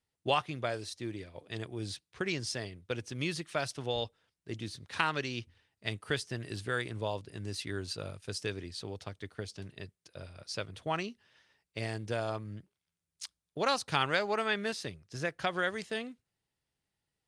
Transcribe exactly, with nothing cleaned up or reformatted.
walking by the studio, and it was pretty insane. But it's a music festival. They do some comedy, and Kristen is very involved in this year's uh, festivities. So we'll talk to Kristen at uh, seven twenty. And um, what else, Conrad? What am I missing? Does that cover everything?